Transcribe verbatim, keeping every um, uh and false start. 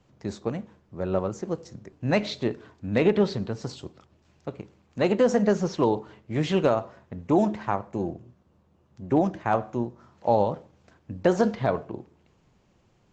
తీసుకొని వెళ్ళవలసి వచ్చింది. నెక్స్ట్ నెగటివ్ సెంటెన్సెస్ చూద్దాం. ఓకే, నెగటివ్ సెంటెన్సెస్లో యూజువల్గా don't have to, don't have to or doesn't have to